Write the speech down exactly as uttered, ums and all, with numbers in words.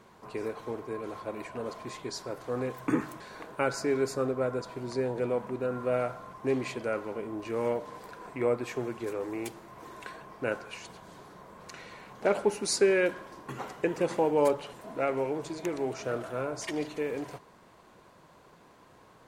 گره خورده. بالاخره ایشون هم از پیشکسوتان عرصه رسانه بعد از پیروزی انقلاب بودن و نمیشه در واقع اینجا یادشون رو گرامی نداشت. در خصوص انتخابات در واقع اون چیزی که روشن هست اینه که انتخابات